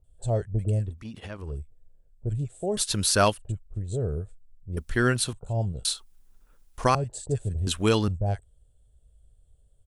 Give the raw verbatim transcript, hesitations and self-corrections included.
His heart began to beat heavily, but he forced himself to preserve the appearance of calmness. Pride stiffened his will and back.